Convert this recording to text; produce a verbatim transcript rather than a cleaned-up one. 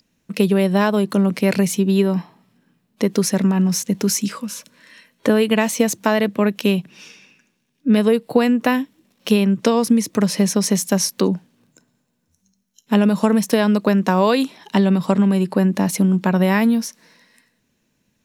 que yo he dado y con lo que he recibido de tus hermanos, de tus hijos. Te doy gracias, Padre, porque me doy cuenta que en todos mis procesos estás tú. A lo mejor me estoy dando cuenta hoy, a lo mejor no me di cuenta hace un par de años,